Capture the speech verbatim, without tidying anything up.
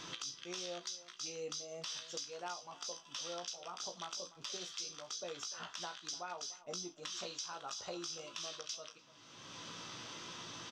You feel? Yeah, man. So get out my fucking grill, or I put my fucking fist in your face, knock you out, and you can taste how the pavement, motherfucking.